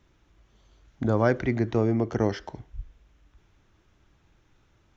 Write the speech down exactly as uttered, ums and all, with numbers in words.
давай приготовим окрошку